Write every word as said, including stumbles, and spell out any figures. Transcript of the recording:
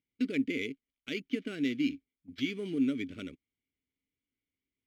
ఎందుకంటే ఐక్యత అనేది జీవం ఉన్న విధానం.